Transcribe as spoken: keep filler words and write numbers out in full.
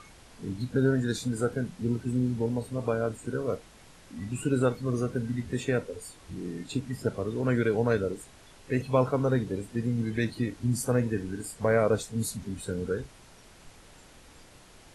E, gitmeden önce de şimdi zaten yıllık iznimizin dolmasına bayağı bir süre var. Bu süre zarfında da zaten birlikte şey yaparız. E, checklist yaparız. Ona göre onaylarız. Belki Balkanlara gideriz. Dediğim gibi belki Hindistan'a gidebiliriz. Bayağı araştırmışsın çünkü sen orayı.